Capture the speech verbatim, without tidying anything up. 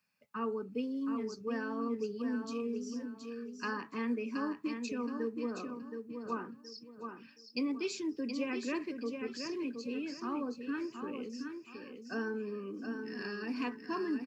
our being our as well, being the images, images uh, and the whole uh, picture the whole of the world, of the world once. once. In addition to In geographical to proximity, proximity, our countries, our countries um, um, uh, have common